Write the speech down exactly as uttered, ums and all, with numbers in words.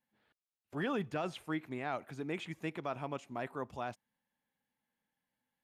really does freak me out because it makes you think about how much microplastic